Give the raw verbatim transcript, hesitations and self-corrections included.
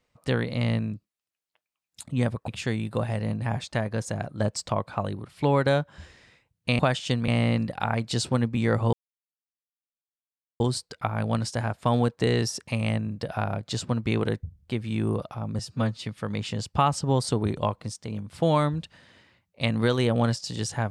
there and you have a, make sure you go ahead and hashtag us at Let's Talk Hollywood Florida and question. And I just want to be your host. I want us to have fun with this, and uh, just want to be able to give you um, as much information as possible so we all can stay informed. And really, I want us to just have